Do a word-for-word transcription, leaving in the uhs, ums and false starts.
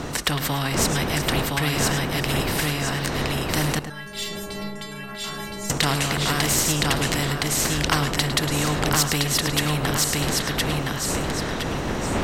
the voice, my every voice, my every prayer and belief. Then the light shifted into your eyes. Dark into the scene, within the scene, out into the open space, to the open space between us.